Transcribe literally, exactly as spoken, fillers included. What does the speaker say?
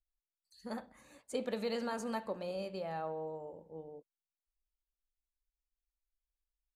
Sí, prefieres más una comedia o, o-